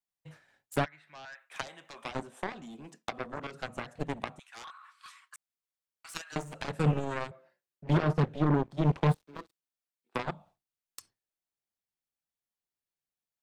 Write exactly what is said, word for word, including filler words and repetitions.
sage ich mal, keine Beweise vorliegend, aber wo du es gerade sagst mit dem Vatikan, das ist einfach nur wie aus der Biologie ein Post war.